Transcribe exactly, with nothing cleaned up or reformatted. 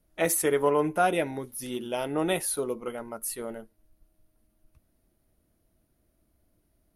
Essere volontari a Mozilla non è solo programmazione.